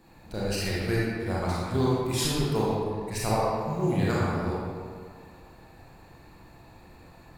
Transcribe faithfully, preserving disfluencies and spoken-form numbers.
Tal vez que el rey era más mayor y sobre todo que estaba muy enamorado.